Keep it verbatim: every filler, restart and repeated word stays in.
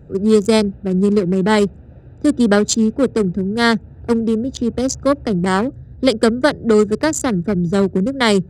diesel và nhiên liệu máy bay. Thư ký báo chí của Tổng thống Nga, ông Dmitry Peskov cảnh báo lệnh cấm vận đối với các sản phẩm dầu của nước này